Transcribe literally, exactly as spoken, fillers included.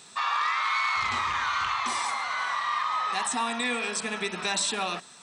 That's how I knew it was going to be the best show.